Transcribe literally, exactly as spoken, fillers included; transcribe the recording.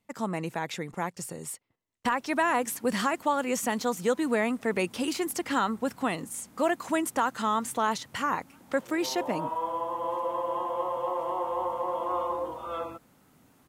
ethical manufacturing practices. Pack your bags with high-quality essentials you'll be wearing for vacations to come with Quince. Go to quince.com slash pack for free shipping.